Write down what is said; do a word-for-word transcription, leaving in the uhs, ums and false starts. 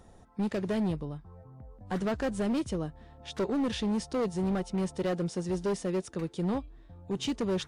Никогда не было. Адвокат заметила, что умерший не стоит занимать место рядом со звездой советского кино, учитывая, что